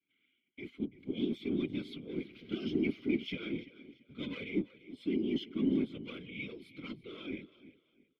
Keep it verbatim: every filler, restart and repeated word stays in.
И футбол сегодня свой даже не включает. Говорит, сынишка мой заболел, страдает.